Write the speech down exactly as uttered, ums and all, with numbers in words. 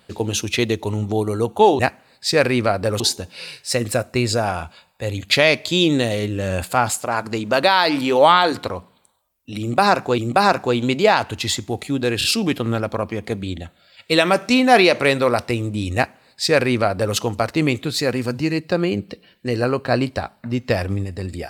come succede con un volo low cost, si arriva dallo host senza attesa per il check-in, il fast track dei bagagli o altro. L'imbarco è imbarco è immediato, ci si può chiudere subito nella propria cabina e la mattina, riaprendo la tendina, si arriva dallo scompartimento, si arriva direttamente nella località di termine del viaggio.